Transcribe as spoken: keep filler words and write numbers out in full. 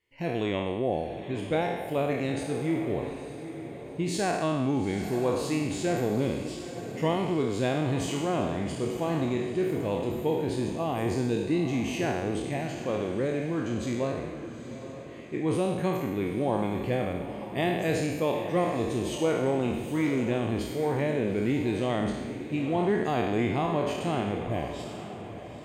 heavily on the wall, his back flat against the viewport. He sat unmoving for what seemed several minutes, trying to examine his surroundings but finding it difficult to focus his eyes in the dingy shadows cast by the red emergency lighting. It was uncomfortably warm in the cabin, and as he felt droplets of sweat rolling freely down his forehead and beneath his arms, he wondered idly how much time had passed.